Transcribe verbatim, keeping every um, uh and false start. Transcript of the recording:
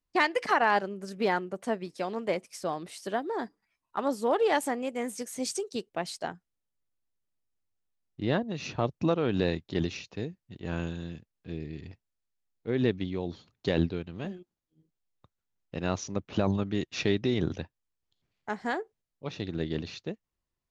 Kendi kararındır bir anda tabii ki. Onun da etkisi olmuştur ama. Ama zor ya, sen niye denizcilik seçtin ki ilk başta? Yani şartlar öyle gelişti. Yani e, öyle bir yol geldi önüme. Hmm. Yani aslında planlı bir şey değildi. Aha. O şekilde gelişti.